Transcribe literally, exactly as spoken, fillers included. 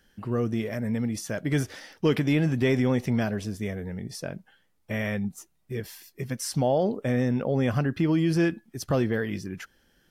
grow the anonymity set, because look, at the end of the day, the only thing matters is the anonymity set. And if, if it's small and only a hundred people use it, it's probably very easy to try.